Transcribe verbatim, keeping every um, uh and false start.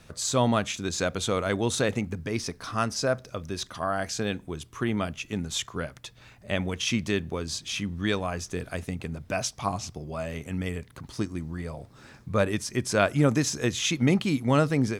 So much to this episode. I will say I think the basic concept of this car accident was pretty much in the script. And what she did was she realized it, I think, in the best possible way and made it completely real. But it's, it's uh, you know, this, uh, she, Minky, one of the things that